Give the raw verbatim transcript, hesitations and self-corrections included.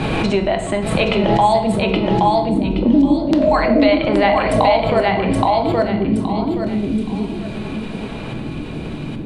to do this, since it can all be, it can all be, it can all be. Important bit is that it's all for that it's all for it's all for.